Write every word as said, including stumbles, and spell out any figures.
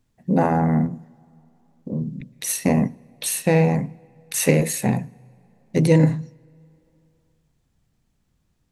No, sì, sì, sì, sì. E di un-